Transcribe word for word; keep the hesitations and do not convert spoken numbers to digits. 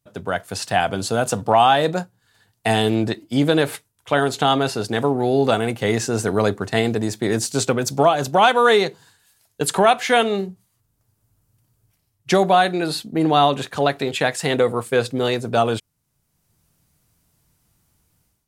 the breakfast tab. And so that's a bribe. And even if Clarence Thomas has never ruled on any cases that really pertain to these people, it's just, it's, bri- it's bribery, it's corruption. Joe Biden is, meanwhile, just collecting checks hand over fist, millions of dollars.